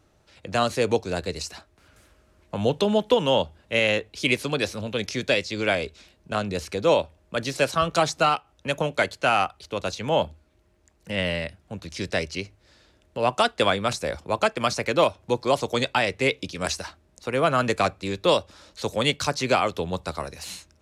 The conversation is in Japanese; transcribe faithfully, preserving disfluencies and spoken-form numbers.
男性僕だけでした。もともとの、えー、比率もですね本当にきゅうたいいちぐらいなんですけど、まあ、実際参加した、ね、今回来た人たちも、えー、本当にきゅうたいいち、もう分かってはいましたよ。分かってましたけど僕はそこにあえて行きました。それは何でかっていうと、そこに価値があると思ったからです。